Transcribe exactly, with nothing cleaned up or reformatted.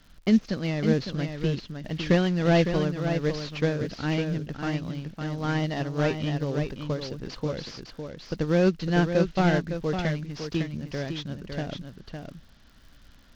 Instantly I rose to my feet, and trailing the rifle over my wrist strode, eyeing him defiantly, in a line at a right angle with the course of his horse. But the rogue did not go far before turning his steed in the direction of the tub.